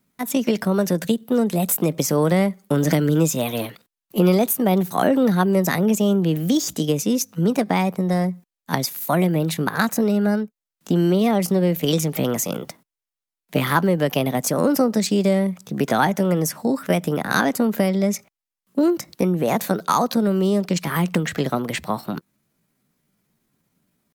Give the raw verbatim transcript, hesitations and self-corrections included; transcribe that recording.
Herzlich willkommen zur dritten und letzten Episode unserer Miniserie. In den letzten beiden Folgen haben wir uns angesehen, wie wichtig es ist, Mitarbeitende als volle Menschen wahrzunehmen, die mehr als nur Befehlsempfänger sind. Wir haben über Generationsunterschiede, die Bedeutung eines hochwertigen Arbeitsumfeldes und den Wert von Autonomie und Gestaltungsspielraum gesprochen.